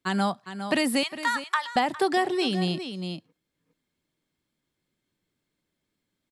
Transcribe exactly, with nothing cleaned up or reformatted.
presenta, presenta Alberto Garlini. Garlini.